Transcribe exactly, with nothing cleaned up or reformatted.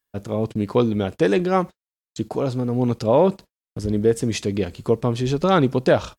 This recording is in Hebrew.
התראות מכל, מהטלגרם, שכל הזמן המון התראות, אז אני בעצם משתגע, כי כל פעם שיש התראה אני פותח.